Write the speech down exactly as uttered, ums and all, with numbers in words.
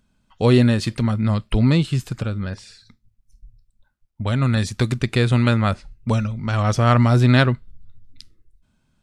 Oye, necesito más. No, tú me dijiste tres meses. Bueno, necesito que te quedes un mes más. Bueno, me vas a dar más dinero.